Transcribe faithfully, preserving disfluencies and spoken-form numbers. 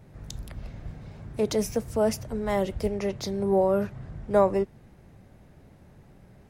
It is the first American written war novel